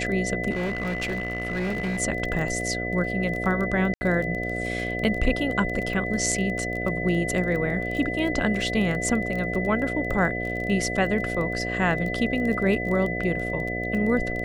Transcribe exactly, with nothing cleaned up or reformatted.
trees of the old orchard, free of insect pests, working in Farmer Brown's garden, and picking up the countless seeds of weeds everywhere, he began to understand something of the wonderful part these feathered folks have in keeping the great world beautiful and worth